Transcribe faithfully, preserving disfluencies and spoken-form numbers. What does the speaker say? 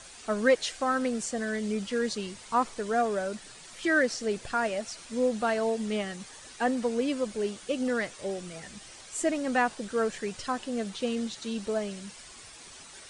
a rich farming center in New Jersey, off the railroad, furiously pious, ruled by old men, unbelievably ignorant old men, sitting about the grocery talking of James G. Blaine.